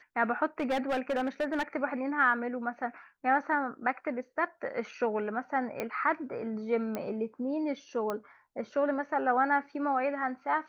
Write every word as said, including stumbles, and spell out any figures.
يعني باحط جدول كده مش لازم أكتب واحد لإن هاعمله مثلًا، يعني مثلًا باكتب السبت الشغل، مثلًا الحد الgym، الاتنين الشغل، الشغل مثلًا لو أنا في مواعيد هانساها